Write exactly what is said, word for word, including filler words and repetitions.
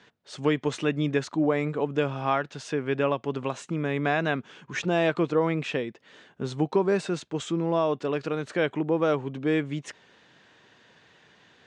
Svoji poslední desku Weighing of the Heart si vydala pod vlastním jménem, už ne jako Throwing Shade. Zvukově se posunula od elektronické klubové hudby víc